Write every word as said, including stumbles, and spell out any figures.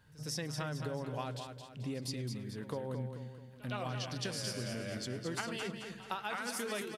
At the same time, go and watch the M C U movies, or go and, and watch the Justice League movies, or, or something. I, mean, I, I just feel like